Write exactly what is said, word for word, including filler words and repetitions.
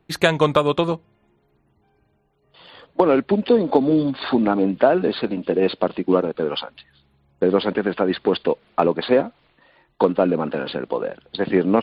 ¿Es que han contado todo? Bueno, el punto en común fundamental es el interés particular de Pedro Sánchez. Pedro Sánchez está dispuesto a lo que sea con tal de mantenerse en el poder. Es decir, no